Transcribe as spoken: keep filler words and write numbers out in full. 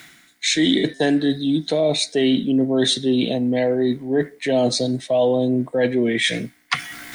She attended Utah State University and married Rick Johnson following graduation.